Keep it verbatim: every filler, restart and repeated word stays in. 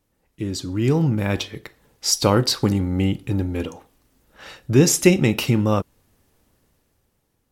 is real magic starts when you meet in the middle. This statement came up